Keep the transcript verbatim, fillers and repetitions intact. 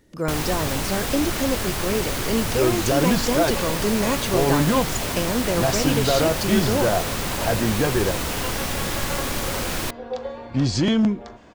Grown diamonds are independently graded and guaranteed identical to natural diamonds, and they're ready to ship to your door. Bizim